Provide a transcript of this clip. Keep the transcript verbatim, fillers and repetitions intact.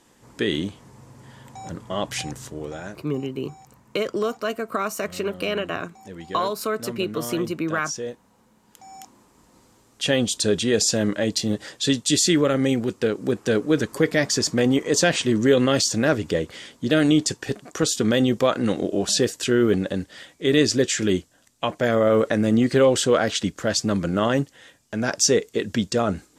be an option for that. Community. It looked like a cross-section um, of Canada. There we go. All sorts Number of people nine, seem to be wrapped. That's it. Change to G S M eighteen. So do you see what I mean with the with the with the quick access menu? It's actually real nice to navigate. You don't need to pit, press the menu button or, or sift through, and and it is literally up arrow, and then you could also actually press number nine, and that's it. It'd be done.